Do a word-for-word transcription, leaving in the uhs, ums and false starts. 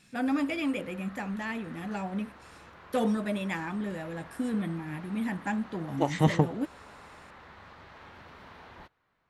แล้วน้ำมันก็ยังเด็กแต่ยังจำได้อยู่นะเรานี่จมลงไปในน้ำเลยเวลาคลื่นมันมาดูไม่ทันตั้งตัวนะเสร็จแล้ว